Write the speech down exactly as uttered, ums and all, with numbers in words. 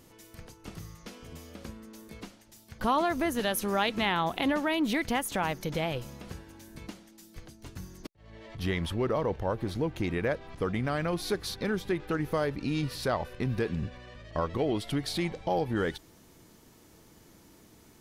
Call or visit us right now and arrange your test drive today. James Wood Auto Park is located at thirty-nine oh six Interstate thirty-five E South in Denton. Our goal is to exceed all of your expectations.